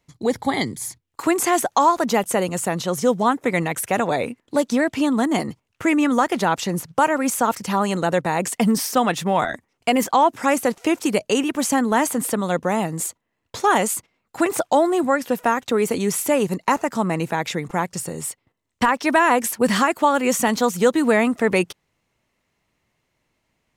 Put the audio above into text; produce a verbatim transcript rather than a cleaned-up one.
with Quince. Quince has all the jet-setting essentials you'll want for your next getaway, like European linen, premium luggage options, buttery soft Italian leather bags, and so much more. And is all priced at fifty to eighty percent less than similar brands. Plus, Quince only works with factories that use safe and ethical manufacturing practices. Pack your bags with high-quality essentials you'll be wearing for vacation.